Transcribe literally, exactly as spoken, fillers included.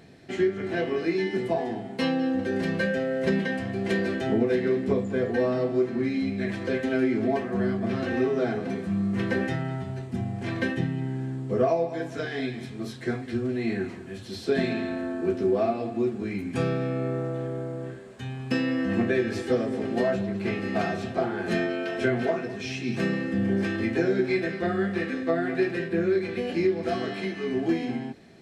Trip and never leave the farm. Well, they go puff that wildwood weed. Next thing you know, you're wandering around behind a little animal. But all good things must come to an end. It's the same with the wildwood weed. One day this fella from Washington came by a spine, turned one of the sheep. He dug and he burned and he burned and he dug and he killed all the cute little weed.